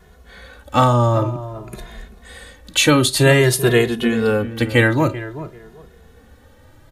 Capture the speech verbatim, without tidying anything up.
Um, chose today as the day to do the Decatur look.